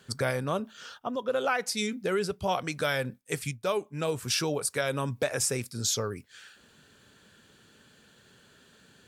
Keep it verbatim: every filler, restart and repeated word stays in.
going on. I'm not going to lie to you. There is a part of me going, if you don't know for sure what's going on, better safe than sorry.